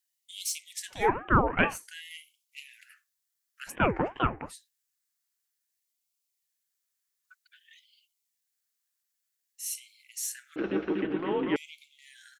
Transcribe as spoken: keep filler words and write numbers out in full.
y sin exceder hasta, hasta aportarnos. Sí, esa porque no